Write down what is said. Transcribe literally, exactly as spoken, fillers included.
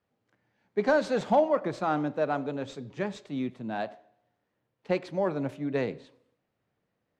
Because this homework assignment that I'm going to suggest to you tonight takes more than a few days.